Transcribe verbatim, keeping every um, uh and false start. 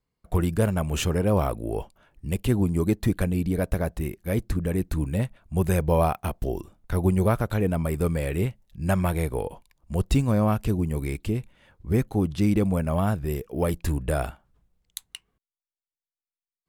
Kũringana na mũcorere waguo, nĩ kĩgunyũ gĩtuĩkanĩirie gatagatĩ ga itunda rĩtune mũthemba wa apple. Kagunyũ gaka karĩ na maitho merĩ na magego. Mũting'oe wa kĩgunyũ gĩkĩ wĩkũnjĩire mwena wa thĩ wa itunda.